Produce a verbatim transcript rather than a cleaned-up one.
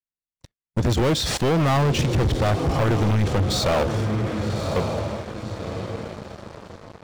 With his wife's full knowledge, he kept back part of the money for himself. But